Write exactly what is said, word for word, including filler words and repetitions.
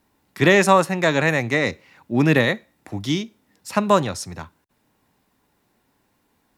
그래서 생각을 해낸 게 오늘의 보기 삼 번이었습니다.